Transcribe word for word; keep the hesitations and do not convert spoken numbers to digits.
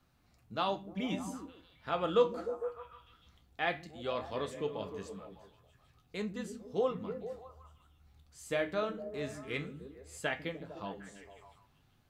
Now, please have a look at your horoscope of this month. In this whole month, Saturn is in second house.